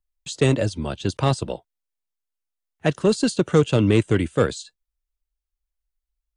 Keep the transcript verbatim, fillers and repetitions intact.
understand as much as possible. At closest approach on May thirty-first,